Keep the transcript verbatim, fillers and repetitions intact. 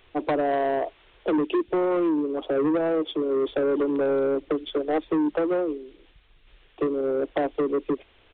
para el equipo y nos ayuda, sabe dónde posicionarse y todo, y tiene fácil decir.